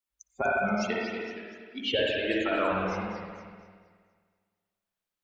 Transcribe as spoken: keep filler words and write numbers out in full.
فراموشش، بیش از روی فراموشی